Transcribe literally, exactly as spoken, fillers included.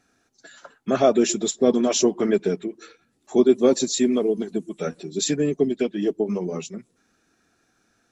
Нагадую, що до складу нашого комітету входить двадцять сім народних депутатів. Засідання комітету є повноважним.